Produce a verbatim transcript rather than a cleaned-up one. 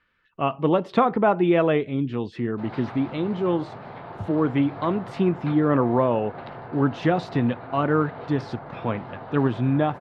Uh, but let's talk about the L A Angels here, because the Angels, for the umpteenth year in a row, were just an utter disappointment. There was nothing